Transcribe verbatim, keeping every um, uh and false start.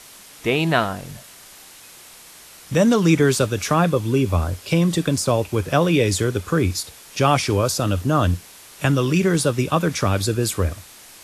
Day nine. Then the leaders of the tribe of Levi came to consult with Eleazar the priest, Joshua son of Nun, and the leaders of the other tribes of Israel.